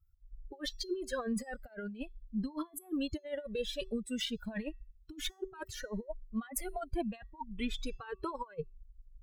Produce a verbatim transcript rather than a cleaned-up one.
পশ্চিমী ঝঞ্ঝার কারণে দু হাজার মিটারেরও বেশি উঁচু শিখরে তুষারপাত সহ মাঝে মধ্যে ব্যাপক বৃষ্টিপাতও হয়।